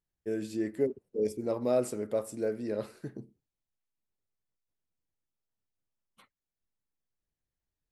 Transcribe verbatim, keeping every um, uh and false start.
Euh, je dis, écoute, euh, c'est normal, ça fait partie de la vie, hein.